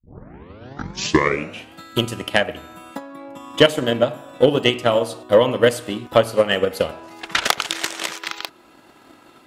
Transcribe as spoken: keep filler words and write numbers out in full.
Sage into the cavity. Just remember, all the details are on the recipe posted on our website.